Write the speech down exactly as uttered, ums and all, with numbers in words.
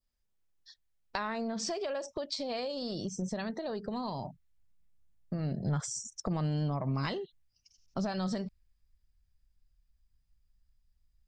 Ay, no sé, yo lo escuché y, y sinceramente lo vi como, mm, no s- como normal. O sea, no sentí